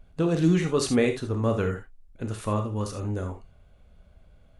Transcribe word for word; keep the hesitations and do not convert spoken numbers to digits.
No allusion was made to the mother, and the father was unknown.